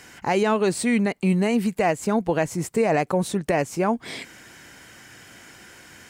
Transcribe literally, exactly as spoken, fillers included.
ayant reçu une, une invitation pour assister à la consultation